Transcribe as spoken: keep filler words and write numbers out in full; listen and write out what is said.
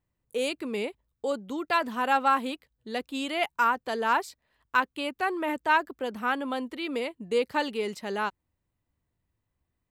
एक मे ओ दूटा धारावाहिक लकीरें आ तलाश आ केतन मेहताक प्रधानमंत्री मे देखल गेल छलाह।